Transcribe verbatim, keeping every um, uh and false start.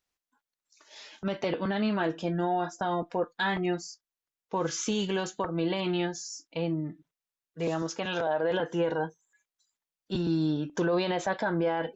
Meter un animal que no ha estado por años, por siglos, por milenios, en, digamos que en el radar de la Tierra, y tú lo vienes a cambiar